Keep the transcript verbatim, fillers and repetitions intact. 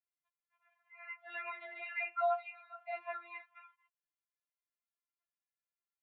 La mayoría de códigos de herramientas